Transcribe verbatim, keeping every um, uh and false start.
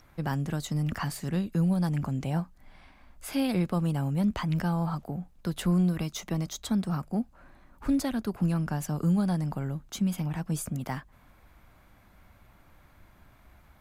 만들어주는 가수를 응원하는 건데요. 새 앨범이 나오면 반가워하고 또 좋은 노래 주변에 추천도 하고 혼자라도 공연 가서 응원하는 걸로 취미생활 하고 있습니다.